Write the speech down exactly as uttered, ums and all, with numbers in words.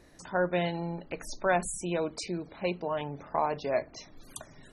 Carbon Express C O two pipeline project.